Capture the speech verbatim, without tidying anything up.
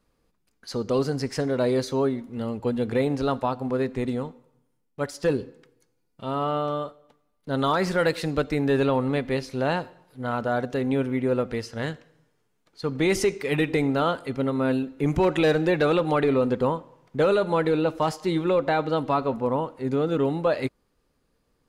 So thousand six hundred ISO நான் கொஞ்சம் கிரெயின்ஸ்லாம் பார்க்கும்போதே தெரியும். பட் ஸ்டில் நான் நாய்ஸ் ரெடக்ஷன் பற்றி இந்த இதில் ஒன்றுமே பேசலை, நான் அதை அடுத்த இன்னொரு வீடியோவில் பேசுகிறேன். ஸோ பேசிக் எடிட்டிங் தான். இப்போ நம்ம இம்போர்ட்லேருந்து டெவலப் மாடியூல் வந்துட்டோம். டெவலப் மாடியூலில் ஃபஸ்ட்டு இவ்வளோ டேப் தான் பார்க்க போகிறோம். இது வந்து ரொம்ப